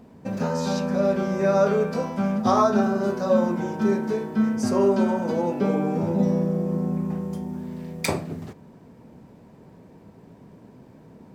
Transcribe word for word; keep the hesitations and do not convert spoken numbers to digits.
確かにあるとあなたを見ててそう思う。